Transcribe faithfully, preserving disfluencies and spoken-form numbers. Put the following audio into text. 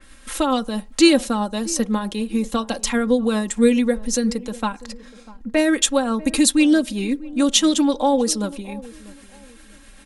"Father, dear father," said Maggie, who thought that terrible word really represented the fact. "Bear it well, because we love you. Your children will always love you."